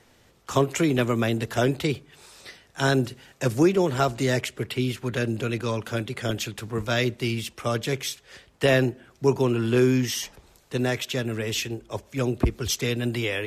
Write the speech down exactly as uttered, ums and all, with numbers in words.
country, never mind the county. And if we don't have the expertise within Donegal County Council to provide these projects, then we're going to lose the next generation of young people staying in the area.